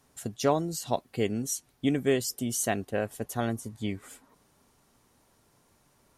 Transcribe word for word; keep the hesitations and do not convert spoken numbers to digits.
for Johns Hopkins University's Center for Talented Youth.